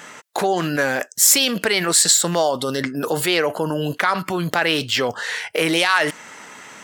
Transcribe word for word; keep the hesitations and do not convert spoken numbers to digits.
con sempre nello stesso modo, nel, ovvero con un campo in pareggio e le altre